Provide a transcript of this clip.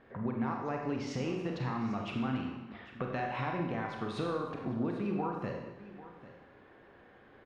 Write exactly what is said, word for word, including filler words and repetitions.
would not likely save the town much money, but that having gas reserved would be worth it.